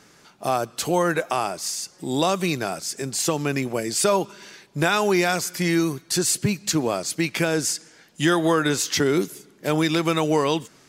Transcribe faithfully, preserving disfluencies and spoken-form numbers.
uh, toward us, loving us in so many ways. So now we ask you to speak to us because your word is truth, and we live in a world